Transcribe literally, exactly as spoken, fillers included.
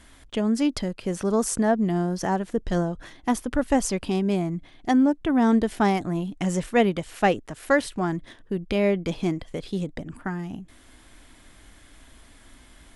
Jonesy took his little snub nose out of the pillow as the professor came in and looked around defiantly as if ready to fight the first one who dared to hint that he had been crying.